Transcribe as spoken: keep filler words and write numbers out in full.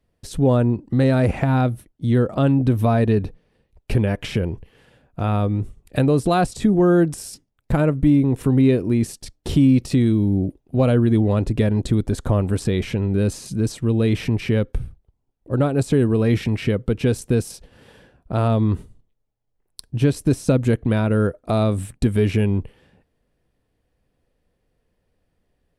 This one, may I have your undivided connection. Um, and those last two words kind of being, for me at least, key to what I really want to get into with this conversation, this this relationship, or not necessarily a relationship, but just this, um, just this subject matter of division.